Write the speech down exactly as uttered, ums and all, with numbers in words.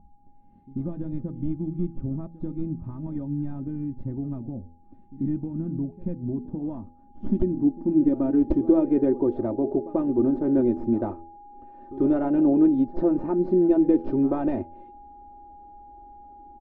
이 과정에서 미국이 종합적인 방어 역량을 제공하고 일본은 로켓 모터와 추진 부품 개발을 주도하게 될 것이라고 국방부는 설명했습니다. 두 나라는 오는 이천삼십 년대 중반에